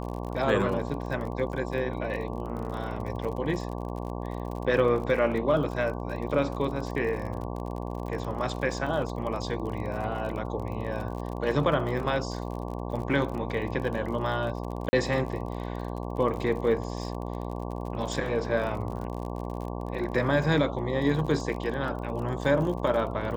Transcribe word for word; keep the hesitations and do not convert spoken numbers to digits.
Claro, pero... bueno, eso también te ofrece la, una Metrópolis, pero, pero al igual, o sea, hay otras cosas que, que son más pesadas, como la seguridad, la comida. Pues eso para mí es más complejo, como que hay que tenerlo más presente, porque pues, no sé, o sea, el tema ese de la comida y eso, pues te quieren a, a uno enfermo para pagar